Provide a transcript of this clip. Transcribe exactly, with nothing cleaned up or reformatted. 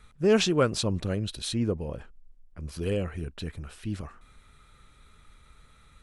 There she went sometimes to see the boy, and there he had taken a fever.